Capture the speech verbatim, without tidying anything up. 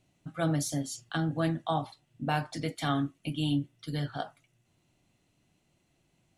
promises and went off back to the town again to get help.